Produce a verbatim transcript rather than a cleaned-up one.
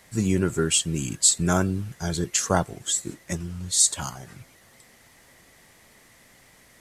The universe needs none as it travels through endless time.